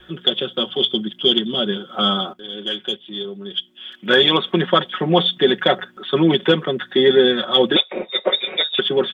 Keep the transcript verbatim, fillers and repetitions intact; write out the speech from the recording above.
că aceasta a fost o victorie mare a realității românești. Dar el o spune foarte frumos și delicat, să nu uităm, pentru că ele au drept și vor